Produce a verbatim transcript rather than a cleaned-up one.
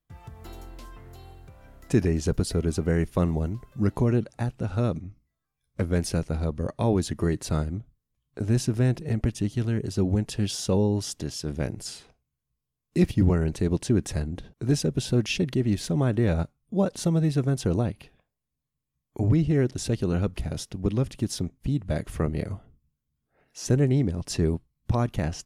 Today's episode is a very fun one, recorded at the Hub. Events at the Hub are always a great time. This event in particular is a winter solstice event. If you weren't able to attend, this episode should give you some idea what some of these events are like. We here at the Secular Hubcast would love to get some feedback from you. Send an email to podcast